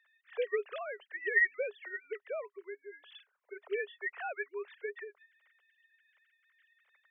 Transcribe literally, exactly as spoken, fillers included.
Several times the young investor looked out the windows, but first the cabin was fitted.